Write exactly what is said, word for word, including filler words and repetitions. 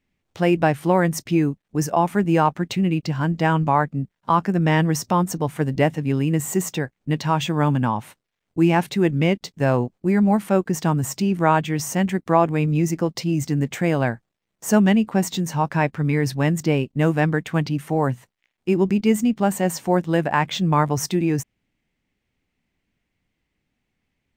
played by Florence Pugh, was offered the opportunity to hunt down Barton, aka the man responsible for the death of Yelena's sister, Natasha Romanoff. We have to admit, though, we are more focused on the Steve Rogers-centric Broadway musical teased in the trailer. So Many Questions Hawkeye premieres Wednesday, November twenty-fourth. It will be Disney Plus's fourth live-action Marvel Studios